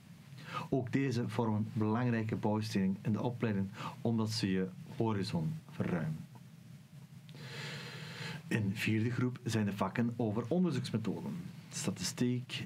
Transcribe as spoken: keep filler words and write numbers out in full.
Ook deze vormen belangrijke bouwstenen in de opleiding omdat ze je horizon verruimen. In vierde groep zijn de vakken over onderzoeksmethoden, statistiek,